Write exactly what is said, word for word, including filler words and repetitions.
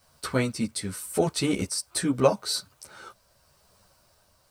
twenty to forty, it's two blocks.